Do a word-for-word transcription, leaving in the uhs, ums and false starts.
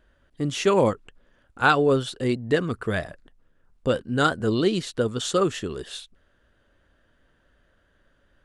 In short, I was a Democrat, but not the least of a socialist.